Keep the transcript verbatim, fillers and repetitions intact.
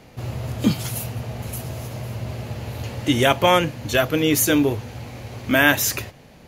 Ippon, Japanese symbol, mask.